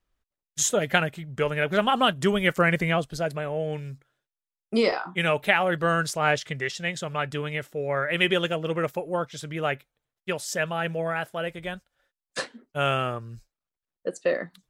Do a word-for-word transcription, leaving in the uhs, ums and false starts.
just so I kind of keep building it up because I'm, I'm not doing it for anything else besides my own, yeah, you know, calorie burn slash conditioning. So I'm not doing it for, and maybe like a little bit of footwork just to be like, feel semi more athletic again. Um, That's fair.